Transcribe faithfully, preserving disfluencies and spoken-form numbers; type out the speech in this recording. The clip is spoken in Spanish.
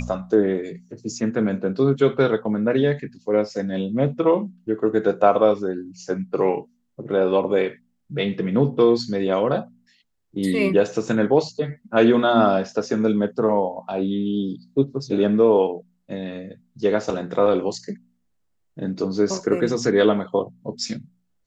bastante eficientemente. Entonces yo te recomendaría que tú fueras en el metro. Yo creo que te tardas del centro alrededor de veinte minutos, media hora, y ya Sí. estás en el bosque. Hay una estación del metro ahí, justo saliendo, eh, llegas a la entrada del bosque. Entonces Ok. creo que esa sería la mejor opción.